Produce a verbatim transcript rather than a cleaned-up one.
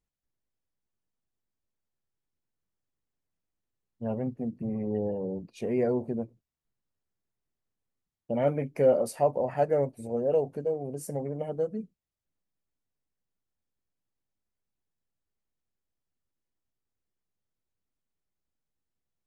يا بنتي انت انت شقية أوي كده. كان عندك أصحاب أو حاجة وأنت صغيرة وكده ولسه موجودين لحد دلوقتي؟